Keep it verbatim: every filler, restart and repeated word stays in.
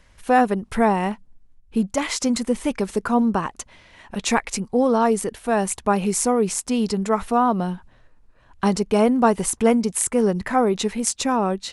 fervent prayer, he dashed into the thick of the combat, attracting all eyes at first by his sorry steed and rough armour, and again by the splendid skill and courage of his charge.